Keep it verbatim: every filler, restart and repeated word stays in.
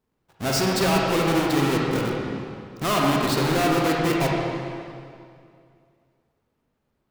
నశించే ఆత్మల గురించి ఏం చెప్తారు? మీకు శరీరాన్ని బట్టి